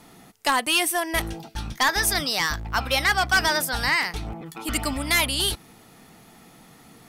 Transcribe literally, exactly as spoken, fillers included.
கதைய சொன்ன. கதை சொன்னியா? அப்படி என்ன பாப்பா கதை சொன்ன? இதுக்கு முன்னாடி